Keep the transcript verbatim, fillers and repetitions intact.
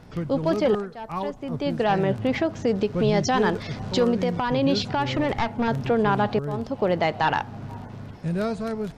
উপজেলার যাত্রা সিদ্দিক গ্রামের কৃষক সিদ্দিক মিয়া জানান, জমিতে পানি নিষ্কাশনের একমাত্র নালাটি বন্ধ করে দেয় তারা। And as I was